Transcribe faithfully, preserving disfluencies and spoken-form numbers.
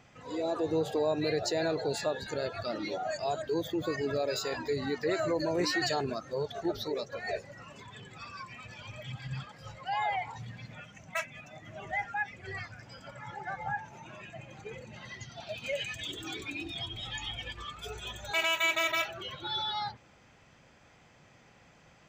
या तो दोस्तों आप मेरे चैनल को सब्सक्राइब कर लो। आप दोस्तों से गुजारिश है, ये देख लो मवेशी जानवर बहुत खूबसूरत है।